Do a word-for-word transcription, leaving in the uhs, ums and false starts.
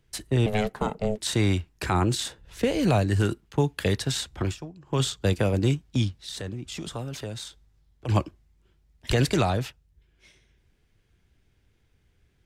Øh, velkommen til Karens ferielejlighed på Gretas pension hos Rikke og René i Sandevig syvogtredive halvfjerds Bornholm. Ganske live.